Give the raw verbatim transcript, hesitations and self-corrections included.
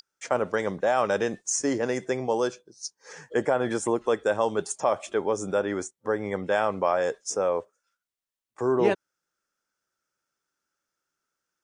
trying to bring him down. I didn't see anything malicious. It kind of just looked like the helmet's touched. It wasn't that he was bringing him down by it. So brutal. Yeah.